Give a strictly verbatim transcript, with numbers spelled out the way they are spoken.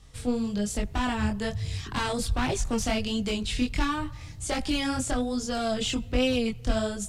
funda, separada. Ah, os pais conseguem identificar se a criança usa chupetas,